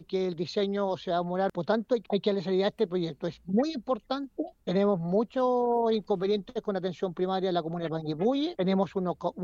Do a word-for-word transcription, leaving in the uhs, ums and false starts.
que el diseño se va a demorar. Por tanto, hay que darle salida a este proyecto. Es muy importante. Tenemos muchos inconvenientes con atención primaria en la comuna de Panguipulli. Tenemos unos